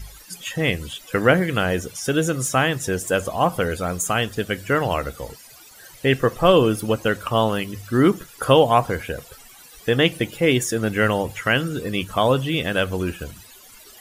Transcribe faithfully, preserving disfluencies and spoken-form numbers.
changed to recognize citizen scientists as authors on scientific journal articles. They propose what they're calling group co-authorship. They make the case in the journal Trends in Ecology and Evolution.